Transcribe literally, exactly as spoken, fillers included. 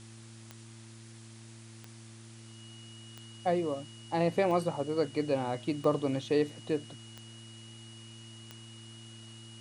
ايوه، انا فاهم قصد حضرتك جدا. انا اكيد برضو انا شايف حته